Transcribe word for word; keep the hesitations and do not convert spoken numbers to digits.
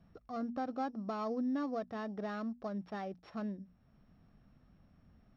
अन्तर्गत बाउन्न वटा ग्राम पञ्चायत छन्।